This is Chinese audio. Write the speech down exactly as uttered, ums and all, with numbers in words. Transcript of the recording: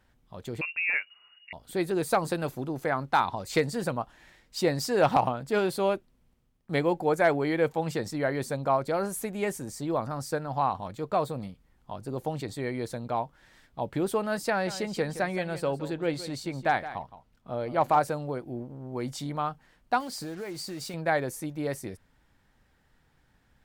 好，就哦，所以这个上升的幅度非常大哈，显示什么？显示哈，就是说美国国债违约的风险是越来越升高。只要是 C D S 持续往上升的话，哈，就告诉你哦，这个风险是越来越升高。哦，比如说呢，像先前三月那时候，不是瑞士信贷哈，呃，要发生危危机吗？当时瑞士信贷的 C D S 也